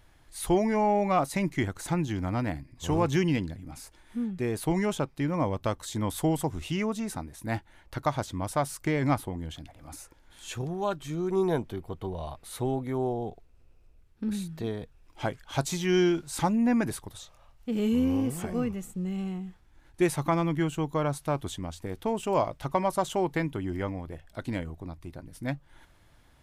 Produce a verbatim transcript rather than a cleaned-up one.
創業がせんきゅうひゃくさんじゅうななねん、しょうわじゅうにねんになります、うん、で創業者っていうのが私の曽祖父、ひいおじいさんですね。高橋正助が創業者になります。しょうわじゅうにねんということは創業して、うん、はい、はちじゅうさんねんめです今年。えー、うん、すごいですね。で魚の行商からスタートしまして、当初は高政商店という屋号で商いを行っていたんですね。